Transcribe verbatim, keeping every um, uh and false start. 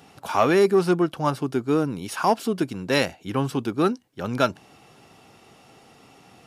과외 교습을 통한 소득은 이 사업소득인데 이런 소득은 연간